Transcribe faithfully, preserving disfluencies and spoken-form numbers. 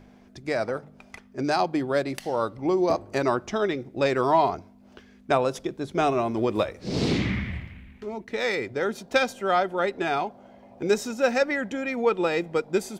together, and that'll be ready for our glue up and our turning later on. Now let's get this mounted on the wood lathe. Okay, there's a test drive right now, and this is a heavier duty wood lathe, but this is